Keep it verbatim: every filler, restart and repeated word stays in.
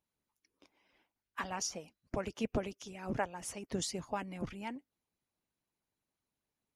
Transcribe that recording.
Halaxe, poliki-poliki haurra lasaitu zihoan neurrian,